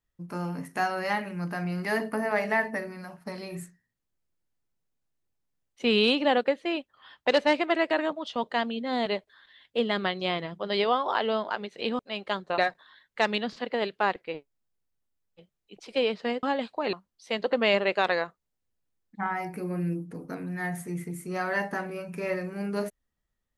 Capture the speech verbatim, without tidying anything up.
todo estado de ánimo también. Yo después de bailar termino feliz. Sí, claro que sí. Pero sabes que me recarga mucho caminar en la mañana. Cuando llevo a, lo- a mis hijos, me encanta. Camino cerca del parque. Y chica, y eso es a la escuela. Siento que me recarga. Ay, qué bonito caminar, sí, sí, sí. Ahora también que el mundo